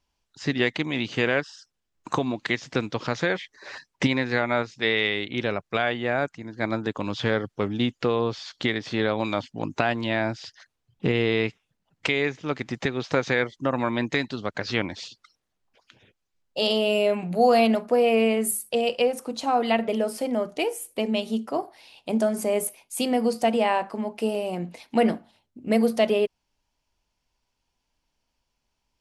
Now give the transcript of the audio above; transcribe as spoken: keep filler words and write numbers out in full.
sería que me dijeras como que se te antoja hacer. ¿Tienes ganas de ir a la playa? ¿Tienes ganas de conocer pueblitos? ¿Quieres ir a unas montañas? Eh, ¿qué es lo que a ti te gusta hacer normalmente en tus vacaciones? Eh, bueno, pues eh, he escuchado hablar de los cenotes de México, entonces sí me gustaría como que, bueno, me gustaría ir